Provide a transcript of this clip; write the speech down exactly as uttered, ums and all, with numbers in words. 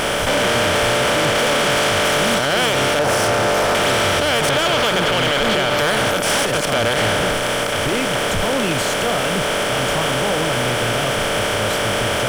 Alright, so that was like a twenty minute chapter. That's, that's better. Big Tony Stud on trombone. I made that up.